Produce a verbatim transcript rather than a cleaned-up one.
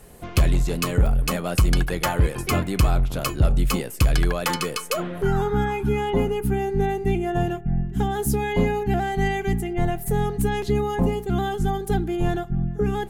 Girl is general, never see me take a rest. Love the back shot, love the face, girl you are the best. You're my girl, you're the friend and the girl I know. I swear you got everything I love. Sometimes you want it all, sometimes piano. Road